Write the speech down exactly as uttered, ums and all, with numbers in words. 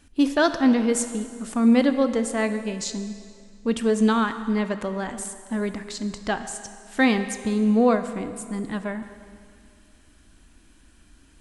He felt under his feet a formidable disaggregation, which was not, nevertheless, a reduction to dust, France being more France than ever.